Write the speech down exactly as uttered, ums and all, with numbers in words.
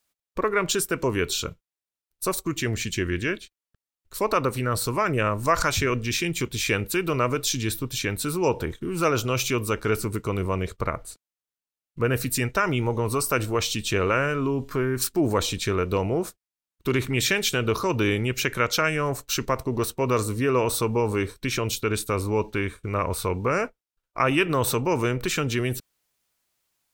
Program Czyste Powietrze. Co w skrócie musicie wiedzieć? Kwota dofinansowania waha się od dziesięć tysięcy do nawet trzydzieści tysięcy złotych, w zależności od zakresu wykonywanych prac. Beneficjentami mogą zostać właściciele lub współwłaściciele domów, których miesięczne dochody nie przekraczają w przypadku gospodarstw wieloosobowych tysiąc czterysta złotych na osobę, a jednoosobowym tysiąc dziewięćset